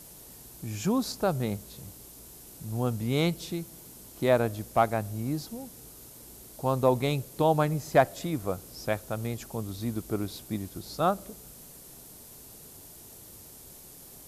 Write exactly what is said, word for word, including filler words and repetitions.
justamente no ambiente que era de paganismo, quando alguém toma a iniciativa, certamente conduzido pelo Espírito Santo,